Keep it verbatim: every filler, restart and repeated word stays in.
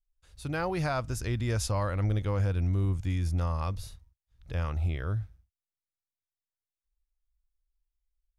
So now we have this A D S R, and I'm going to go ahead and move these knobs down here.